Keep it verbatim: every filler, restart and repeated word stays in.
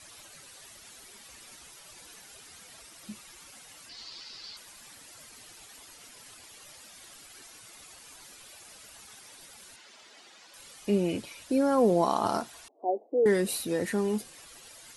嗯，因为我还是学生，